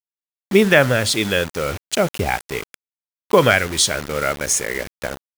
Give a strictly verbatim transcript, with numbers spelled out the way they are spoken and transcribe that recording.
Minden más innentől csak játék. Komáromi Sándorral beszélgettem.